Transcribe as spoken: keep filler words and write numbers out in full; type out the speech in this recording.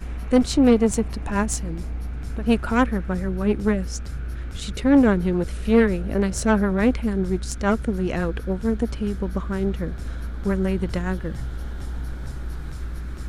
Then she made as if to pass him, but he caught her by her white wrist. She turned on him with fury, and I saw her right hand reach stealthily out over the table behind her, where lay the dagger.